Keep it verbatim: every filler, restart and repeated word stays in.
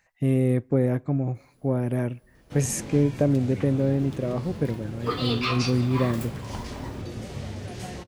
eh, pueda como cuadrar. Pues es que también dependo de mi trabajo, pero bueno, ahí, ahí- ahí voy mirando.